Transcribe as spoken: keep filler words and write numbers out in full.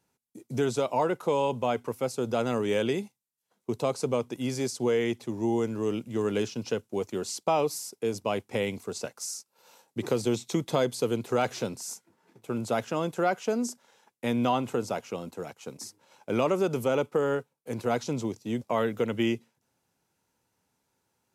there's an article by Professor Dan Ariely who talks about the easiest way to ruin re- your relationship with your spouse is by paying for sex. Because there's two types of interactions, transactional interactions and non-transactional interactions. A lot of the developer interactions with you are going to be